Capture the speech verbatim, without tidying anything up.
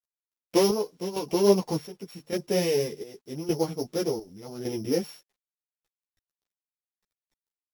todo, todo, todos los conceptos existentes eh, en un lenguaje completo, digamos en el inglés,